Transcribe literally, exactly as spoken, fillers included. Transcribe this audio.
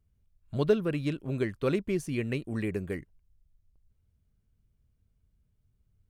முதல் வரியில் உங்கள் தொலைபேசி எண்ணை உள்ளிடுங்கள்.